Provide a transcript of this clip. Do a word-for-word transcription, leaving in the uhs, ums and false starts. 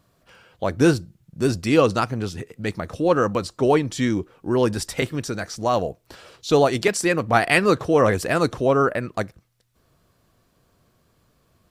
Like this, this deal is not going to just make my quarter, but it's going to really just take me to the next level. So like it gets to the end of, by the end of the quarter, like it's the end of the quarter, and like